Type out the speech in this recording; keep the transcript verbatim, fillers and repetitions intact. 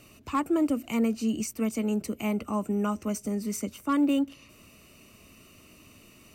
Department of Energy is threatening to end all Northwestern's research funding